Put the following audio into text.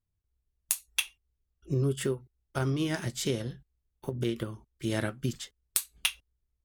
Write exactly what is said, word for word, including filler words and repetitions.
Nucu pa mia acel obedo pyera abic.